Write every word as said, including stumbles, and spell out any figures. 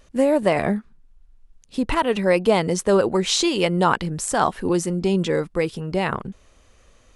There, there. He patted her again as though it were she and not himself who was in danger of breaking down.